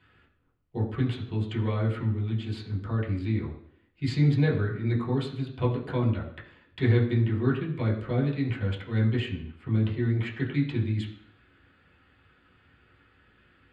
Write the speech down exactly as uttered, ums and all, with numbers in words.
or principles derived from religious and party zeal, he seems never, in the course of his public conduct, to have been diverted by private interest or ambition from adhering strictly to these